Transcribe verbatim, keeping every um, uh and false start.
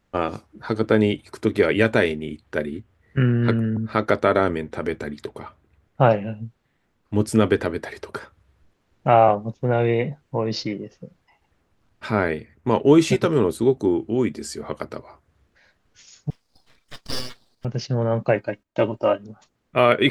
まあ、博多に行くときは屋台に行ったり、うーはん。博多ラーメン食べたりとか、はいはい。もつ鍋食べたりとか。ああ、もつ鍋、美味しいです。はい。まあ、美味しい食べ物すごく多いですよ、博多は。私も何回か行ったことあります。あ、